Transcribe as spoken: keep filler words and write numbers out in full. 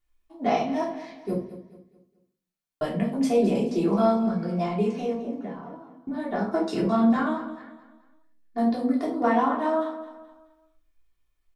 Đản á, dù bệnh nó cũng sẽ dễ chịu hơn mà người nhà đi theo giúp đỡ, nó đỡ khó chịu hơn đó, nên tôi mới tính qua đó đó.